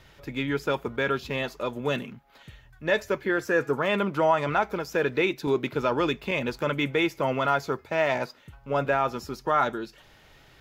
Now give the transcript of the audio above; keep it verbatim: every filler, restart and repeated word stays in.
to give yourself a better chance of winning. Next up here it says the random drawing. I'm not going to set a date to it because I really can't. It's going to be based on when I surpass one thousand subscribers.